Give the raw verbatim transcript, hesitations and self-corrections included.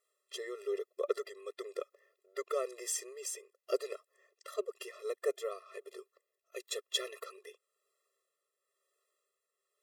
ꯆꯌꯣꯜ ꯂꯣꯏꯔꯛꯄ ꯑꯗꯨꯒꯤ ꯃꯇꯨꯡꯗ ꯗꯨꯀꯥꯟꯒꯤ ꯁꯤꯟꯃꯤꯁꯤꯡ ꯑꯗꯨꯅ ꯊꯕꯛꯀꯤ ꯍꯜꯂꯛꯀꯗ꯭ꯔꯥ ꯍꯥꯏꯕꯗꯨ ꯑꯩ ꯆꯞ ꯆꯥꯅ ꯈꯪꯗꯦ꯫